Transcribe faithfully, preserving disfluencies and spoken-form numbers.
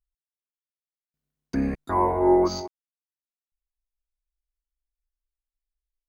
Pickles.